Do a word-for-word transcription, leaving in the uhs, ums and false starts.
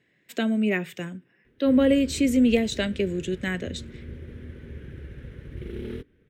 رفتم و میرفتم. دنبال یه چیزی میگشتم که وجود نداشت.